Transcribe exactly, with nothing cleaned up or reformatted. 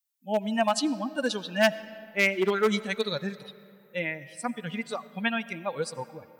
もうみんな待ちにも待ったでしょうしね、えー、いろいろ言いたいことが出ると。えー、賛否の比率は、褒めの意見がおよそろくわり、